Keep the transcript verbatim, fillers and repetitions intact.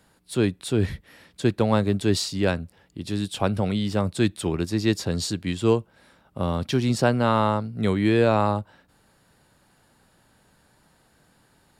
最最最东岸跟最西岸，也就是传统意义上最左的这些城市，比如说呃旧金山啊、纽约啊。